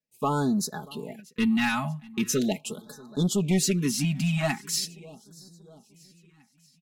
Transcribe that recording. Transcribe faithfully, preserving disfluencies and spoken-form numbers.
Fines accurate. And now, it's electric. Introducing the Z D X.